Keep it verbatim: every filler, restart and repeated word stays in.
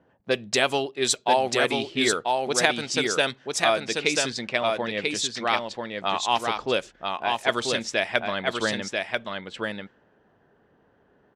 The devil is the already devil here. Is already What's happened here. since then? What's happened uh, the since cases then? in California uh, the cases have just in dropped, California have just uh, off dropped, a cliff uh, off uh, ever a cliff. since that headline uh, was ran. Ever since that headline was ran.